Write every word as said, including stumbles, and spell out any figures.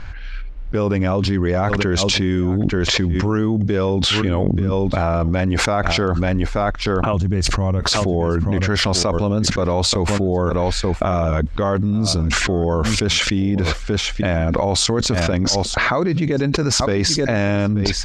building algae reactors to to brew, build, you know, build, uh, manufacture, uh, manufacture algae-based products for nutritional supplements, but also for but also uh, gardens and for fish feed, fish feed, and all sorts of things. How did you get into the space and